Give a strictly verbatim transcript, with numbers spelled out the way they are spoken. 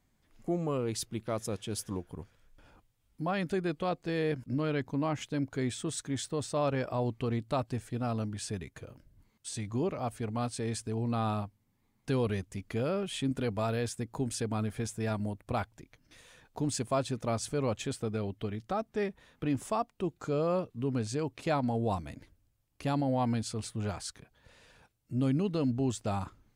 Cum explicați acest lucru? Mai întâi de toate, noi recunoaștem că Iisus Hristos are autoritate finală în biserică. Sigur, afirmația este una teoretică și întrebarea este cum se manifestă ea în mod practic. Cum se face transferul acesta de autoritate? Prin faptul că Dumnezeu cheamă oameni. Cheamă oameni să-L slujească. Noi nu dăm buzda